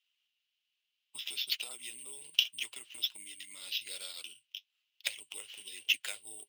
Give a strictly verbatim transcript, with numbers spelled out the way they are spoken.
Justo eso estaba viendo. Yo creo que nos conviene más llegar al aeropuerto de Chicago